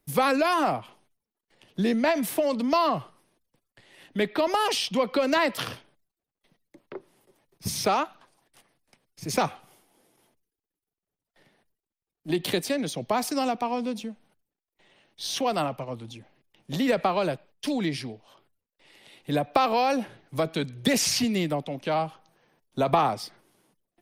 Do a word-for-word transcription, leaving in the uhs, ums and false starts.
valeurs, les mêmes fondements. Mais comment je dois connaître ça? C'est ça. Les chrétiens ne sont pas assez dans la parole de Dieu. Sois dans la parole de Dieu. Lis la parole à tous les jours. Et la parole va te dessiner dans ton cœur la base.